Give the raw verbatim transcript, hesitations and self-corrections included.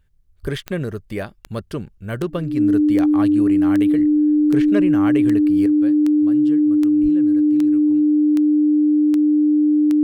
கிருஷ்ண நிருத்யா மற்றும் நடுபங்கி நிருத்யா ஆகியோரின் ஆடைகள் கிருஷ்ணரின் ஆடைகளுக்கு ஏற்ப மஞ்சள் மற்றும் நீல நிறத்தில் இருக்கும்.